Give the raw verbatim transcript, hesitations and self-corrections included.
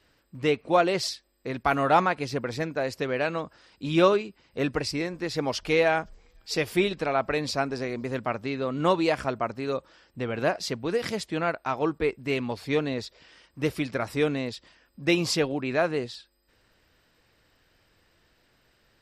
de cuál es el panorama que se presenta este verano, y hoy el presidente se mosquea, se filtra a la prensa antes de que empiece el partido, no viaja al partido. ¿De verdad se puede gestionar a golpe de emociones, de filtraciones, de inseguridades?